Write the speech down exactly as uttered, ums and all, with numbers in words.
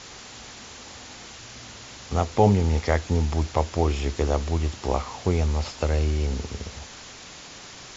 Напомни мне как-нибудь попозже, когда будет плохое настроение.